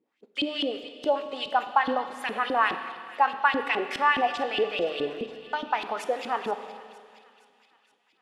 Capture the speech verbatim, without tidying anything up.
ที่โจมตีกำปั้นลบสหรัฐกำปั้นกันฆ่าในทะเลแดงต้องไปโคสเตอร์ทัน